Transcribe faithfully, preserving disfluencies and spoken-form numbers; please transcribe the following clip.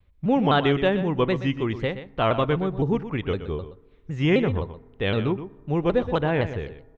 মোৰ মা দেউতাই মোৰ বাবে যি কৰিছে তাৰ বাবে মই বহুত কৃতজ্ঞ। যিয়েই নহওক তেওঁলোক মোৰ বাবে সদায় আছে।